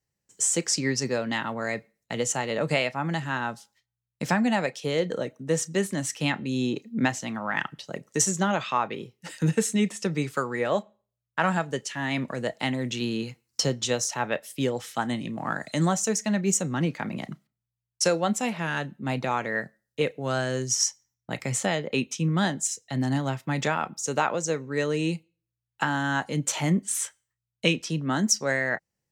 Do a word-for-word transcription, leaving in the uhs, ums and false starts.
six years ago now where I, I decided, okay, if I'm going to have, if I'm going to have a kid, like this business can't be messing around. Like this is not a hobby. This needs to be for real. I don't have the time or the energy to just have it feel fun anymore, unless there's going to be some money coming in. So once I had my daughter, it was, like I said, eighteen months, and then I left my job. So that was a really uh, intense eighteen months where